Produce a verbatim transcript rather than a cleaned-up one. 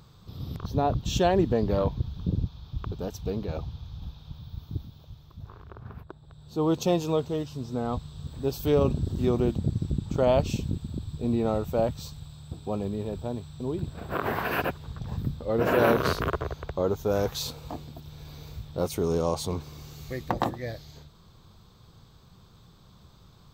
It's not shiny bingo, but that's bingo. So we're changing locations now. This field yielded trash, Indian artifacts, one Indian head penny, and wheat. Artifacts, artifacts. That's really awesome. Wait, don't forget.